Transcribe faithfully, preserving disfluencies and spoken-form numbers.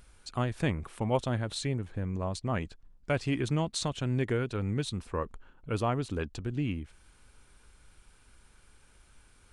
I think, from what I have seen of him last night, that he is not such a niggard and misanthrope as I was led to believe.